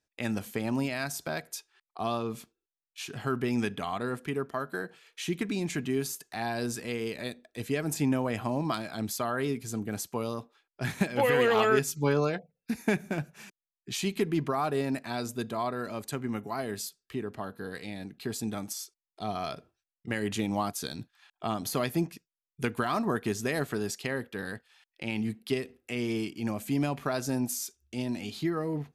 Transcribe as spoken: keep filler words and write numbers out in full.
and the family aspect of her being the daughter of Peter Parker, she could be introduced as a, a if you haven't seen No Way Home, I, I'm sorry, because I'm going to spoil a spoiler very alert. obvious spoiler. She could be brought in as the daughter of Tobey Maguire's Peter Parker and Kirsten Dunst's uh, Mary Jane Watson. Um, so I think the groundwork is there for this character, and you get a, you know, a female presence in a hero